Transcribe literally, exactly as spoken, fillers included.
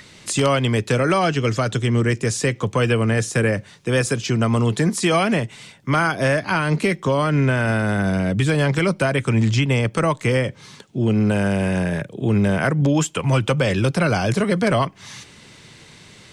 meteorologico, il fatto che i muretti a secco poi devono essere deve esserci una manutenzione, ma eh, anche con eh, bisogna anche lottare con il ginepro, che è un, eh, un arbusto molto bello tra l'altro, che però